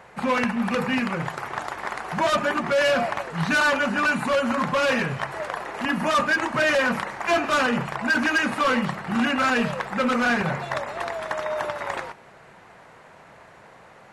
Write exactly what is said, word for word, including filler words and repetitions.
Legislativas. Votem no P S já nas eleições europeias e votem no P S também nas eleições regionais da Madeira.